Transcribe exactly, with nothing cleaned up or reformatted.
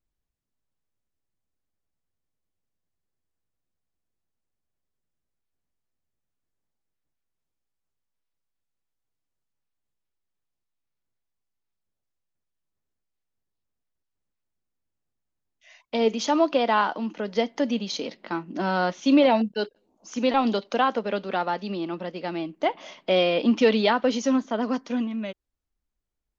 Eh, diciamo che era un progetto di ricerca, eh, simile a un, do- simile a un dottorato, però durava di meno praticamente. Eh, in teoria, poi ci sono stata quattro anni e mezzo.